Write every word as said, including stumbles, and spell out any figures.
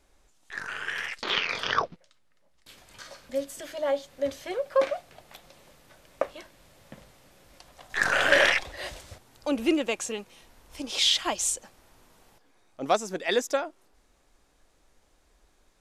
Willst du vielleicht einen Film gucken? Hier. Und Windel wechseln finde ich scheiße. Und was ist mit Alistair?